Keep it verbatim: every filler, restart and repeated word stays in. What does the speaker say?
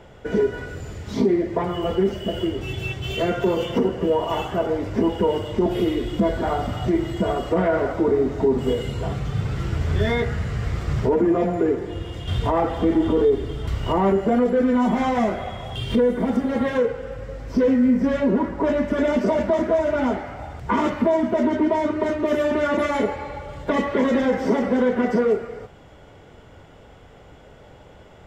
সেই বাংলাদেশটাকে এত ছোট আকারে ছোট চোখে দেখার চিন্তা দয়া করে করবেন না। অবিলম্বে আর দেরি করে আর যেন দেরি না হয়। শেখ হাসিনাকে সেই নিজে হুট করে চলে আসার দরকার না। আপনার তাকে বিমানবন্দরে এনে আবার তত্ত্বাবধায়ক সরকারের কাছে